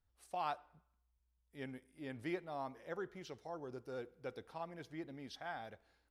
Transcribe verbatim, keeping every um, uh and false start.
fought in, in Vietnam, every piece of hardware that the, that the communist Vietnamese had